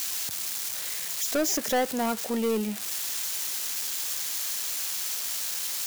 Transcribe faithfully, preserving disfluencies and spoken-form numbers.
Что сыграть на укулеле?